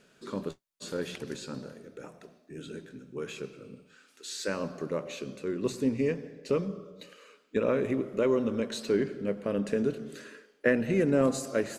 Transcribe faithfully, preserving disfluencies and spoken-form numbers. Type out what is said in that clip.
conversation every Sunday about the music and the worship and the sound production too. Listening here, Tim, you know, he, they were in the mix too, no pun intended. And he announced a